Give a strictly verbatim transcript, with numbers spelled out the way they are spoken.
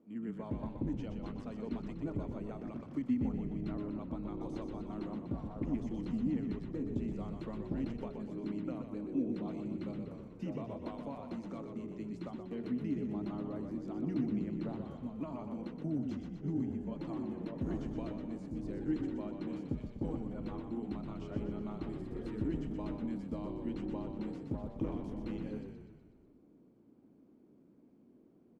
The river bank, the Germans are your matic, never fire black. With the money we na run up and a cuss up and a ram. P S O T areas, Benjis and Frank Bridge, but so we love them over England. Tiba Baba, these got the things stamped every day. Man arises a new name brand. Malano, Gucci, Louis Vuitton. Rich badness, me say rich badness. Gun them a grow, man a shine and a glitz. Say rich badness, dog, rich badness. Glass of the head.